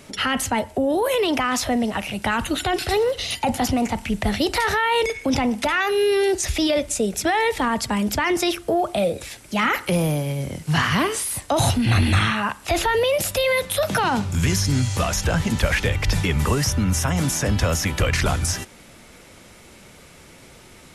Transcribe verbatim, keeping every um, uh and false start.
H zwei O in den gasförmigen Aggregatzustand bringen, etwas Mentapiperita rein und dann ganz viel C zwölf H zweiundzwanzig O elf. Ja? Äh, was? Och, Mama, Pfefferminztee mit Zucker. Wissen, was dahinter steckt. Im größten Science Center Süddeutschlands.